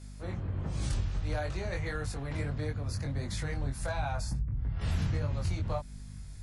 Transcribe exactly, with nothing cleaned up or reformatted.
We, the idea here is that we need a vehicle that's going to be extremely fast, to be able to keep up